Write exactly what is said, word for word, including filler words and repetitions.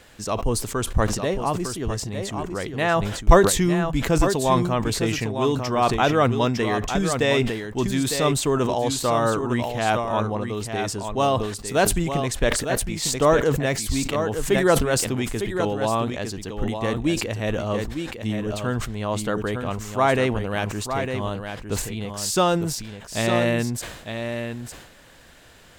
I'll post the first part today. Obviously, you're listening to it right now. Part two, because it's a long conversation, will drop either on Monday or Tuesday. We'll do some sort of all-star recap on one of those days as well. So that's what you can expect at the start of next week, and we'll figure out the rest of the week as we go along, as it's a pretty dead week ahead of the return from the all-star break on Friday when the Raptors take on the Phoenix Suns. And and